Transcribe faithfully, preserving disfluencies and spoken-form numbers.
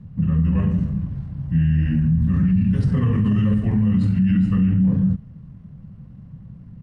gran debate. Eh, ¿Reivindica esta la verdadera forma de escribir esta lengua?